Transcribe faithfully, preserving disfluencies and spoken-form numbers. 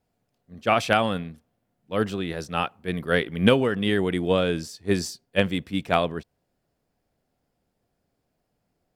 I mean, Josh Allen largely has not been great. I mean, nowhere near what he was, his M V P caliber